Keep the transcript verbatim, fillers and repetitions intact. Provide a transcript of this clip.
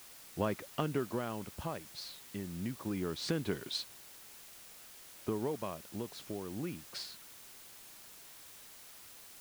like underground pipes in nuclear centers. The robot looks for leaks